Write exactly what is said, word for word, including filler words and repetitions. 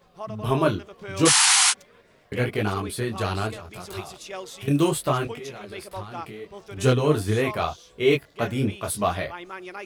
भमल, जो टाइगर के नाम से जाना जाता था, हिंदुस्तान के राजस्थान के जलोर जिले का एक कदीम कस्बा है।